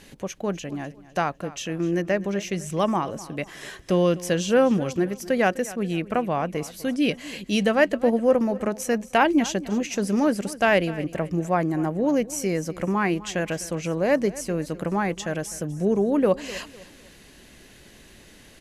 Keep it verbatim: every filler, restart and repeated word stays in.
пошкодження, так, чи, не дай Боже, щось зламали собі, то це ж можна відстояти свої права десь в суді. І давайте поговоримо про це детальніше, тому що зимою зростає рівень травмування на вулиці, зокрема і через ожеледицю, і зокрема і через бурулю.